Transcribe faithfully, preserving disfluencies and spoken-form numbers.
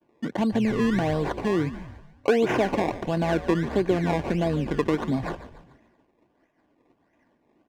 Company emails too, all set up when I'd been figuring out a name for the business.